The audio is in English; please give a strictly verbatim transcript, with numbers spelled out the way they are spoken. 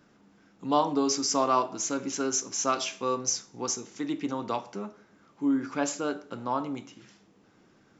Among those who sought out the services of such firms was a Filipino doctor who requested anonymity